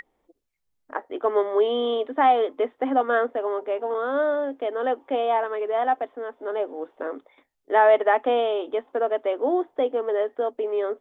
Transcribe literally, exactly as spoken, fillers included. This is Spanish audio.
así como muy, tú sabes, de este romance, como que como ah, que no le, que a la mayoría de las personas no le gustan. La verdad que yo espero que te guste y que me des tu opinión